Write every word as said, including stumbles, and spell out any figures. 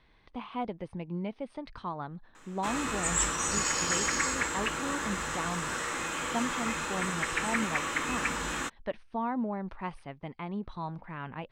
The head of this magnificent column, long branches reach gracefully outward and downward, sometimes forming a palm-like crown, but far more impressive than any palm crown I